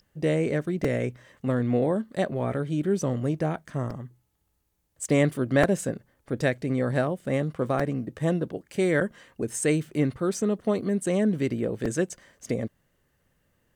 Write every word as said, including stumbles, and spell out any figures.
day every day. Learn more at water heaters only dot com. Stanford Medicine, protecting your health and providing dependable care with safe in-person appointments and video visits. Stanford